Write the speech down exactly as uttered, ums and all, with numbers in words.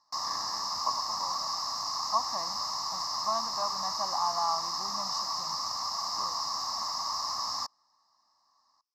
בכל מקום בעולם. אוקיי, אז בוא נדבר באמת על הריבוי ממשקים. טוב.